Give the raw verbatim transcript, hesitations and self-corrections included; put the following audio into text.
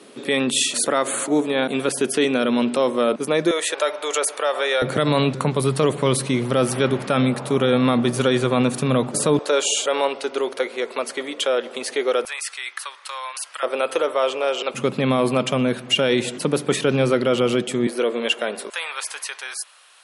Pięć spraw, głównie inwestycyjne, remontowe. Znajdują się tak duże sprawy jak remont kompozytorów polskich wraz z wiaduktami, który ma być zrealizowany w tym roku. Są też remonty dróg takich jak Mackiewicza, Lipińskiego, Radzyńskiej. Są to sprawy na tyle ważne, że na przykład nie ma oznaczonych przejść, co bezpośrednio zagraża życiu i zdrowiu mieszkańców. Te inwestycje to jest